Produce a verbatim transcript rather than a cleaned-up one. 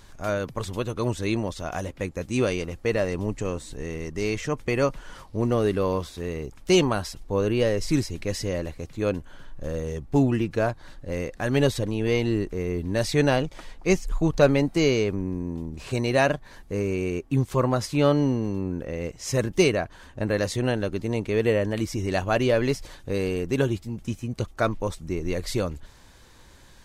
Uh, por supuesto que aún seguimos a, a la expectativa y a la espera de muchos eh, de ellos, pero uno de los eh, temas, podría decirse, que hace a la gestión eh, pública, eh, al menos a nivel eh, nacional, es justamente eh, generar eh, información eh, certera en relación a lo que tiene que ver el análisis de las variables eh, de los distintos campos de, de acción.